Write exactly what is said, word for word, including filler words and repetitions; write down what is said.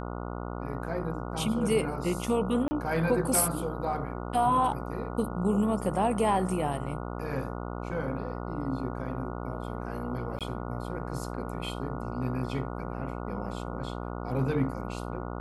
E, kaynadıktan Şimdi sonra e, biraz çorbanın kaynadıktan kokusu sonra daha bir daha pişmedi. burnuma kadar geldi yani. Evet, şöyle iyice kaynadıktan sonra, kaynamaya başladıktan sonra kısık ateşte dinlenecek kadar yavaş yavaş arada bir karıştırıp